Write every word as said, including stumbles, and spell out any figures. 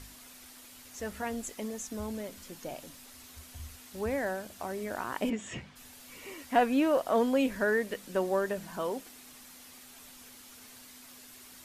So friends, in this moment today, where are your eyes? Have you only heard the word of hope?